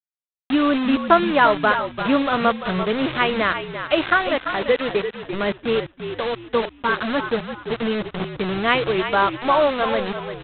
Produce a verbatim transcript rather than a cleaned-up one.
U ꯂꯤꯐꯝ ꯌꯥꯎꯕ ꯌꯨꯝ ꯑꯃ ꯐꯪꯒꯅꯤ ꯍꯥꯏꯅ ꯑꯩꯍꯥꯛꯅ ꯊꯥꯖꯔꯨꯗꯦ꯫ ꯃꯁꯤ ꯇꯣꯞ ꯇꯣꯞꯄ ꯑꯃꯁꯨꯡ ꯄꯨꯛꯅꯤꯡ ꯆꯤꯡꯁꯤꯟꯅꯤꯡꯉꯥꯏ ꯑꯣꯏꯕ ꯃꯑꯣꯡ ꯑꯃꯅꯤ꯫